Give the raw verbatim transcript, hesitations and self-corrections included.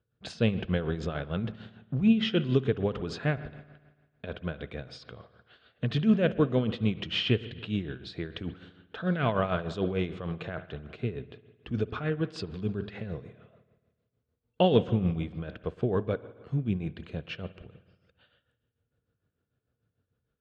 Saint Mary's Island, we should look at what was happening at Madagascar. And to do that, we're going to need to shift gears here, to turn our eyes away from Captain Kidd to the pirates of Libertalia, all of whom we've met before, but who we need to catch up with.